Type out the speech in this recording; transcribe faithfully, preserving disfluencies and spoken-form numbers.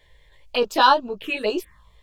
H R ਮੁਖੀ ਲਈ